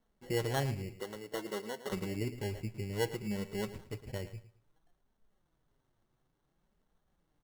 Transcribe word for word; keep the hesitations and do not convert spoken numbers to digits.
В Ирландии, где мы не так давно приобрели поучительный опыт миротворческой связи.